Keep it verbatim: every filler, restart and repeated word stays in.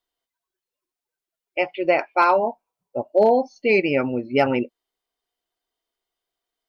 After that foul, the whole stadium was yelling